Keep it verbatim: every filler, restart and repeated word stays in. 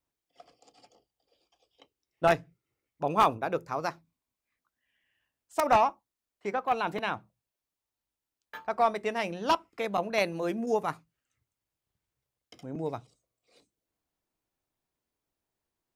Đây, bóng hỏng đã được tháo ra. Sau đó thì các con làm thế nào? Các con mới tiến hành lắp cái bóng đèn mới mua vào. Mới mua vào.